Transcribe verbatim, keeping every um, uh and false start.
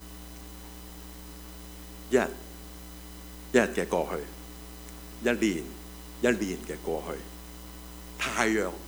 一日一日嘅過去，一年一年嘅過去，太陽